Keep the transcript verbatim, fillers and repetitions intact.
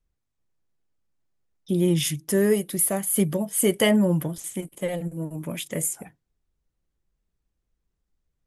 Il est juteux et tout ça. C'est bon, c'est tellement bon, c'est tellement bon, je t'assure.